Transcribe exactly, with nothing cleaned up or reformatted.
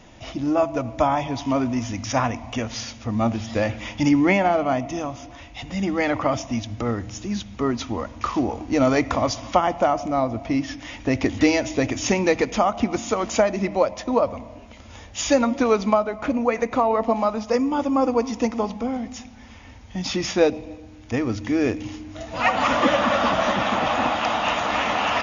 He loved to buy his mother these exotic gifts for Mother's Day. And he ran out of ideals. And then he ran across these birds. These birds were cool. You know, they cost five thousand dollars a piece. They could dance, they could sing, they could talk. He was so excited he bought two of them. Sent them to his mother. Couldn't wait to call her up on Mother's Day. Mother, mother, what'd you think of those birds? And she said, they was good.